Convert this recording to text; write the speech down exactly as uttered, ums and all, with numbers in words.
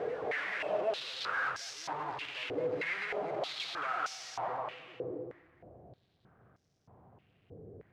particular.